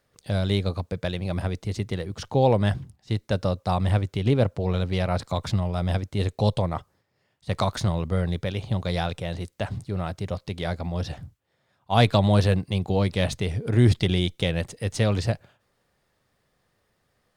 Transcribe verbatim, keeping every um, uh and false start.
liigakappipeli, minkä me hävittiin Citylle yksi kolme. Sitten tota, me hävittiin Liverpoolille vierais kaksi nolla ja me hävittiin se kotona se kaksi nolla Burnley-peli, jonka jälkeen sitten United ottikin aikamoisen, aikamoisen niin kuin oikeasti ryhtiliikkeen, että et se oli se